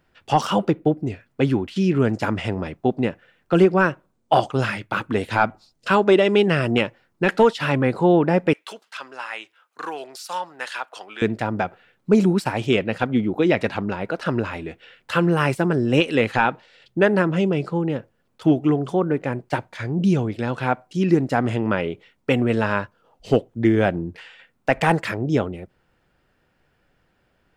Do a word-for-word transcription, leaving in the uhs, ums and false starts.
พอเข้าไปปุ๊บเนี่ยไปอยู่ที่เรือนจำแห่งใหม่ปุ๊บเนี่ยก็เรียกว่าออกลายปั๊บเลยครับเข้าไปได้ไม่นานเนี่ยนักโทษชายไมเคิลได้ไปทุบทำลายโรงซ่อมนะครับของเรือนจำแบบไม่รู้สาเหตุนะครับอยู่ๆก็อยากจะทำลายก็ทำลายเลยทำลายซะมันเละเลยครับนั่นทำให้ไมเคิลเนี่ยถูกลงโทษโดยการจับขังเดี่ยวอีกแล้วครับที่เรือนจำแห่งใหม่เป็นเวลาหกเดือนแต่การขังเดี่ยวเนี่ย